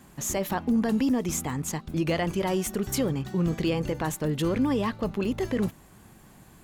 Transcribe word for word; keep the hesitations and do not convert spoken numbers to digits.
Cefa un bambino a distanza. Gli garantirai istruzione, un nutriente pasto al giorno e acqua pulita per un